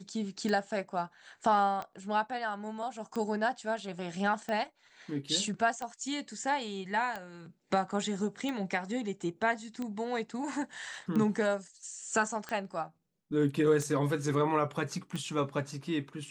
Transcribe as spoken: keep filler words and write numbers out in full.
qui, qui l'a fait, quoi. Enfin, je me rappelle à un moment, genre Corona, tu vois, j'avais rien fait. Je Ok. suis pas sortie et tout ça. Et là, euh, bah, quand j'ai repris, mon cardio, il était pas du tout bon et tout. Hmm. Donc, euh, ça s'entraîne, quoi. Ok, ouais, c'est, en fait, c'est vraiment la pratique. Plus tu vas pratiquer et plus